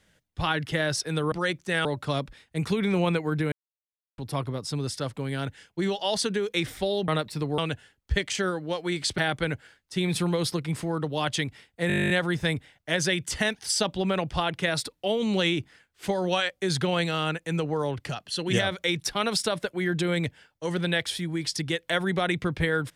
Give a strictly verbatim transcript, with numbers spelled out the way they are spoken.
podcasts in the breakdown World Cup, including the one that we're doing. We'll talk about some of the stuff going on. We will also do a full run-up to the World picture, what we expect to happen, teams we're most looking forward to watching, and everything as a tenth supplemental podcast only for what is going on in the World Cup. So we yeah. have a ton of stuff that we are doing over the next few weeks to get everybody prepared